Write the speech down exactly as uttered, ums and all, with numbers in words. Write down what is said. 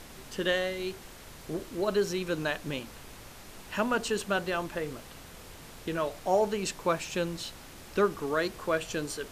today, what does even that mean? How much is my down payment? You know, all these questions, they're great questions that